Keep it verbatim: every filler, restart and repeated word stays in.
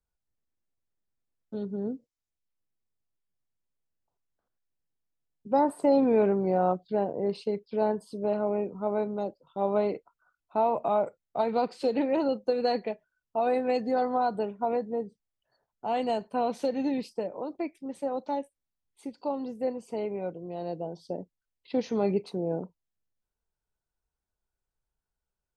Hı hı. Ben sevmiyorum ya. Fren, e, şey Friends'i ve How I, How I Met How I, How Are, ay bak söylemeyi unuttum bir dakika. How I Met Your Mother. How I Met, aynen tamam söyledim işte. Onu pek mesela o tarz sitcom dizilerini sevmiyorum ya nedense. Hiç hoşuma gitmiyor.